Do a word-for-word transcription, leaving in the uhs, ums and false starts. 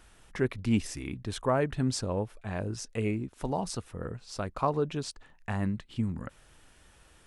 Patrick Deasy described himself as a philosopher, psychologist, and humorist.